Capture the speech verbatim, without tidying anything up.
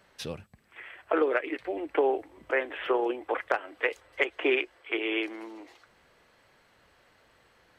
Allora, il punto penso importante è che ehm,